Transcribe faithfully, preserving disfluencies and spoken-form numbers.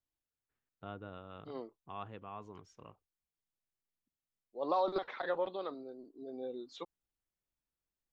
لا ده مم. اه هيبقى عظمة الصراحة. والله اقول لك حاجه برضو، انا من من السوبر